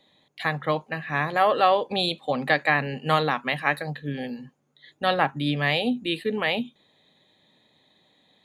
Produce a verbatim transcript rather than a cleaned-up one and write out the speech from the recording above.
ทานครบนะคะ แล้ว แล้วมีผลกับการนอนหลับไหมคะกลางคืน? นอนหลับดีไหม? ดีขึ้นไหม?